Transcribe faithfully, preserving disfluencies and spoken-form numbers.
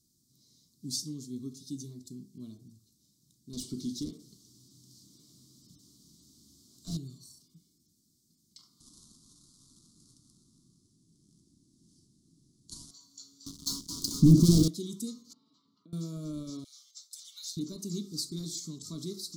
Ou sinon, je vais recliquer directement. Voilà. Là, je peux cliquer. Alors. Donc voilà, la qualité euh, de l'image n'est pas terrible parce que là, je suis en trois G. Parce que